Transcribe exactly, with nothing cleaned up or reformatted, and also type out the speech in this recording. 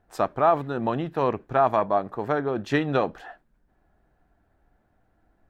Zaprawny monitor prawa bankowego. Dzień dobry.